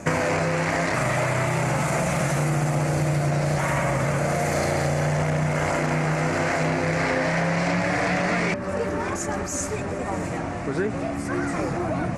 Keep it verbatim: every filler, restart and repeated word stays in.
Was he?